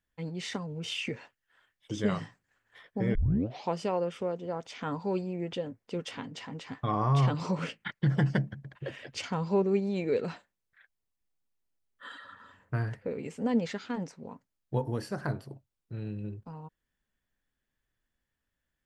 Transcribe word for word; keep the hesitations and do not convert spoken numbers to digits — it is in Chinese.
一上午雪，天，是这样。我们好笑的说这叫产后抑郁症，就产产产产啊，后产后都抑郁了，哎，特有意思。那你是汉族啊？我我是汉族，嗯，哦，